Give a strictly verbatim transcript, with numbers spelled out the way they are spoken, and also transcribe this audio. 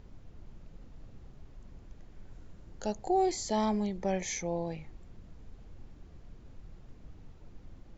какой самый большой